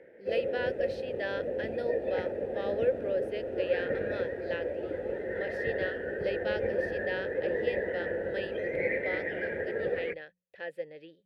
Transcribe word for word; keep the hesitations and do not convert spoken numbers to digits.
ꯂꯩꯕꯥꯛ ꯑꯁꯤꯗ ꯑꯅꯧꯕ ꯄꯥꯋꯔ ꯄ꯭ꯔꯣꯖꯦꯛ ꯀꯌꯥ ꯑꯃ ꯂꯥꯛꯂꯤ, ꯃꯁꯤꯅ ꯂꯩꯕꯥꯛ ꯑꯁꯤꯗ ꯑꯍꯦꯟꯕ ꯃꯩ ꯄꯨꯊꯣꯛꯄ ꯉꯝꯒꯅꯤ ꯍꯥꯏꯅ ꯊꯥꯖꯅꯔꯤ꯫